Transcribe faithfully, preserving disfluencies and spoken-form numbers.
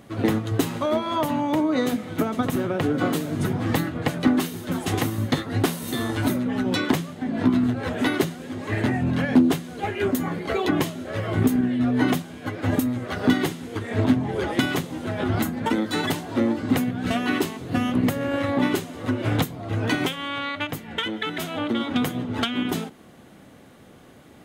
Oh yeah.